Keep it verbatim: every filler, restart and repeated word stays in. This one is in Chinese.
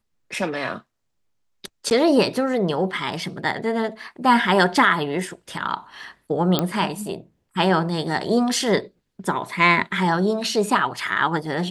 什么呀？其实也就是牛排什么的，但但但还有炸鱼薯条、国民菜系，还有那个英式早餐，还有英式下午茶，我觉得是。